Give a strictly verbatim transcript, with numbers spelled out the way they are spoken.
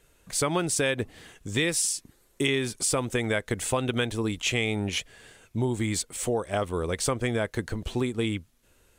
Someone said this is something that could fundamentally change movies forever, like something that could completely